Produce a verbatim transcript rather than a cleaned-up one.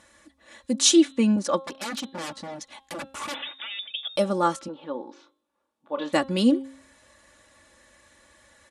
the chieflings of the ancient mountains and the precious everlasting hills. What does that mean?